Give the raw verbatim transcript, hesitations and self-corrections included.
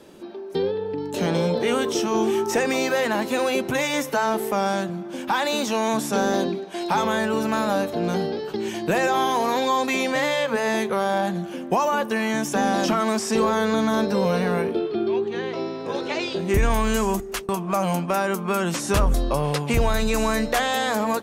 Can't even be with you. Tell me, babe, now can we please stop fighting? I need you on side. I might lose my life tonight. Later on, I'm gonna be mad back riding. Walk by three inside, tryna see why nothing I do ain't right. Okay, okay. He don't give a f about nobody but himself. Oh, he wanna get one down.